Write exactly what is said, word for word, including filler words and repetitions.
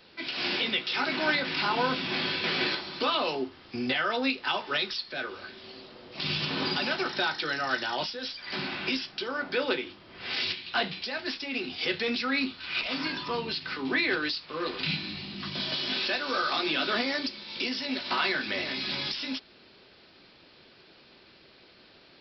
In the category of power, Bo narrowly outranks Federer. Another factor in our analysis is durability. A devastating hip injury ended Bo's careers early. Federer, on the other hand, is an Iron Man. Since